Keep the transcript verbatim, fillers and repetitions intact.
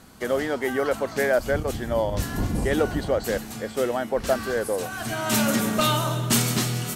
Que no vino que yo le forcé a hacerlo, sino que él lo quiso hacer. Eso es lo más importante de todo.